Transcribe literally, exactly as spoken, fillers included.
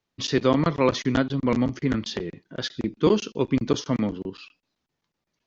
Poden ser d'homes relacionats amb el món financer, escriptors o pintors famosos.